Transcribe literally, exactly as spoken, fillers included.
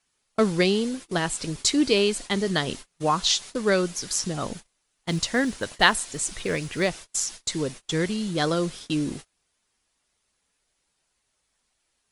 A rain lasting two days and a night washed the roads of snow and turned the fast-disappearing drifts to a dirty yellow hue.